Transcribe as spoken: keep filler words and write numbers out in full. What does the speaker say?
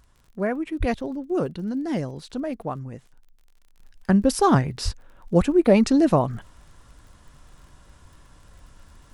Where would you get all the wood and the nails to make one with? And besides, what are we going to live on?